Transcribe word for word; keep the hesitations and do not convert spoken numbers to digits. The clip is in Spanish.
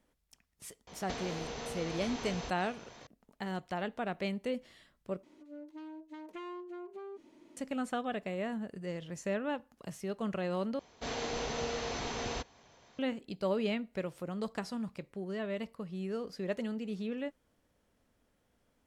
O sea, que se debería intentar adaptar al parapente, porque sé que he lanzado paracaídas de reserva ha sido con redondo y todo bien, pero fueron dos casos en los que pude haber escogido, si hubiera tenido un dirigible,